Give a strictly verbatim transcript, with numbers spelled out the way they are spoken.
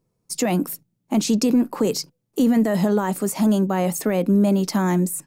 strength, and she didn't quit, even though her life was hanging by a thread many times.